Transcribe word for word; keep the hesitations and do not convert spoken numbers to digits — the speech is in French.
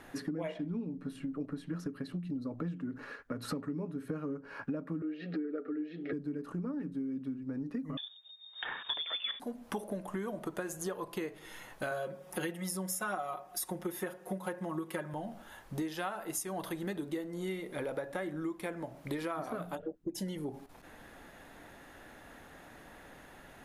Est-ce que même ouais. chez nous, on peut, sub- on peut subir ces pressions qui nous empêchent de, bah, tout simplement de faire euh, l'apologie, de, l'apologie de, de l'être humain et de, de l'humanité, quoi. Pour conclure, on ne peut pas se dire, ok, euh, réduisons ça à ce qu'on peut faire concrètement localement. Déjà, essayons entre guillemets de gagner la bataille localement, déjà à, à notre petit niveau.